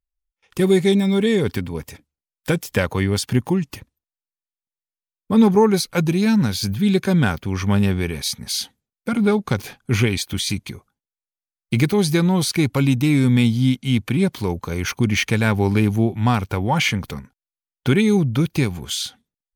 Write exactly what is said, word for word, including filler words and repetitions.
Tie vaikai nenorėjo atiduoti, tad teko juos prikulti. Mano brolis Adrianas dvylika metų už mane vyresnis. Per daug, kad žaistų sykiu. Iki tos dienos, kai palydėjome jį į prieplauką, iš kur iškeliavo laivu Martha Washington, turėjau du tėvus.